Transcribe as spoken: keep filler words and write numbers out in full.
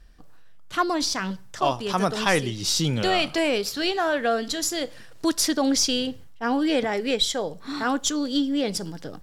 他们想特别的东西、哦、他们太理性了，对对，所以呢人就是不吃东西，然后越来越瘦，然后住医院什么的。